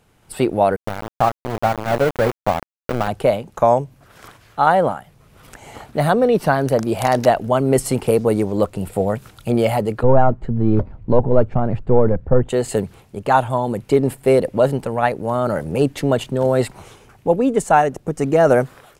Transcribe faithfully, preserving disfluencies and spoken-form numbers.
Sweetwater. I'm talking about another great product from I K called I-Line. Now, how many times have you had that one missing cable you were looking for, and you had to go out to the local electronics store to purchase, and you got home, it didn't fit, it wasn't the right one, or it made too much noise? Well, we decided to put together